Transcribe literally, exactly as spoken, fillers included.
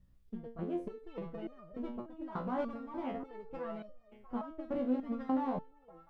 இந்த பையன் சுத்தி எடுக்கிறேன்னு பக்கத்துல அபாயகரமான இடத்துல நிக்கிறானே, கால் தவறி விழுந்துருவானோ